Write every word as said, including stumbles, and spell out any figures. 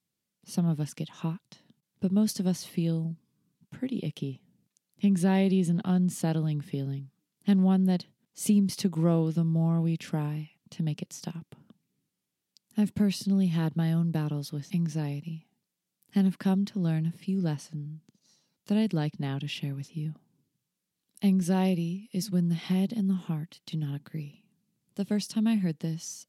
Some of us get hot, but most of us feel pretty icky. Anxiety is an unsettling feeling, and one that seems to grow the more we try to make it stop. I've personally had my own battles with anxiety, and have come to learn a few lessons that I'd like now to share with you. Anxiety is when the head and the heart do not agree. The first time I heard this,